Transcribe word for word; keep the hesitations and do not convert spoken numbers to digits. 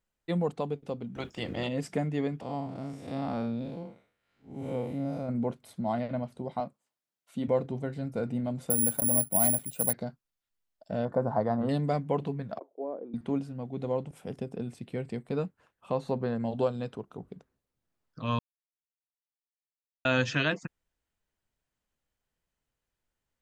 ايه مرتبطة بالبلوت تيم؟ يعني اسكان دي بنت اه آه، بورتس معينة مفتوحة. في برضه فيرجنز قديمة مثلا لخدمات معينة في الشبكة. آه كذا حاجة يعني. ايه بقى برضه من أقوى التولز الموجودة برضه في حتة السكيورتي وكده، خاصة بموضوع النتورك وكده. اه آه، شغال في